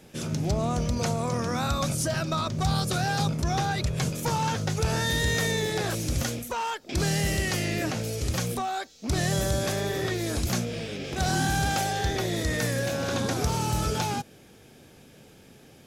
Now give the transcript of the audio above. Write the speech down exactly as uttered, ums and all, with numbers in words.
One more round, and my balls will break. Fuck me, fuck me, fuck me.